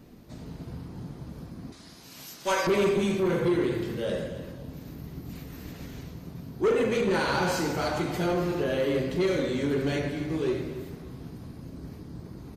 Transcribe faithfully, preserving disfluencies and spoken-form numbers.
What many people are hearing today. Wouldn't it be nice if I could come today and tell you and make you believe